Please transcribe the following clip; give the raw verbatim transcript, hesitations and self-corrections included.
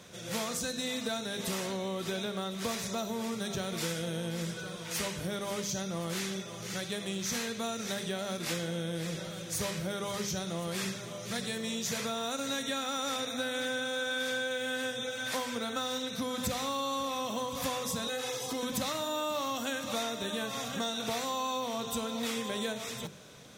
واسه دیدن تو دل من باز بهونه کرده، صبح روشنایی مگه میشه بر نگرده، صبح روشنایی مگه میشه بر نگرده. عمر من کوتاه و فاصله کوتاه، وعده من با تو نیمه